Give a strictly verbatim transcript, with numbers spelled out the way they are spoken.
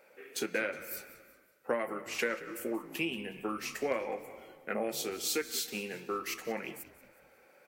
to death. Proverbs chapter fourteen and verse twelve, and also sixteen and verse twenty.